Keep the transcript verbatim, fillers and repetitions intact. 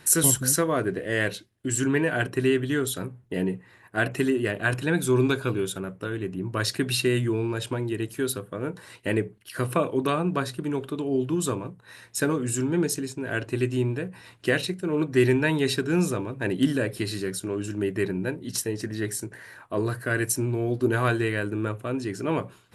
Kısa Hı hı. kısa vadede eğer üzülmeni erteleyebiliyorsan, yani ertele yani ertelemek zorunda kalıyorsan, hatta öyle diyeyim, başka bir şeye yoğunlaşman gerekiyorsa falan, yani kafa odağın başka bir noktada olduğu zaman, sen o üzülme meselesini ertelediğinde, gerçekten onu derinden yaşadığın zaman, hani illaki yaşayacaksın o üzülmeyi, derinden içten içe diyeceksin Allah kahretsin, ne oldu, ne hale geldim ben falan diyeceksin, ama